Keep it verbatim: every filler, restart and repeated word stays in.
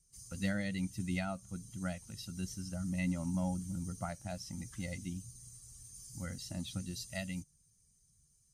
but they're adding to the output directly. So this is our manual mode when we're bypassing the P I D. We're essentially just adding